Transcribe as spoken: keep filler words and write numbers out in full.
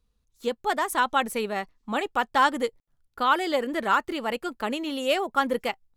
எப்ப தான் சாப்பாடு செய்வ? மணி பத்து ஆகுது. காலைல இருந்து ராத்திரி வரைக்கும் கணினிலயே உக்காந்திருக்க.